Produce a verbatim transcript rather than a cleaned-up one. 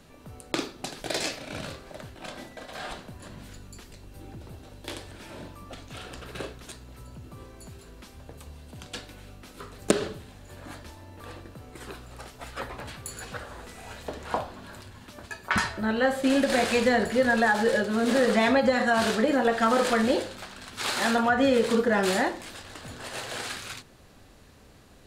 நல்ல சீல்டு பேக்கேஜாக இருக்குது. நல்ல அது அது வந்து டேமேஜ் ஆகாதபடி நல்லா கவர் பண்ணி அந்த மாதிரி கொடுக்குறாங்க.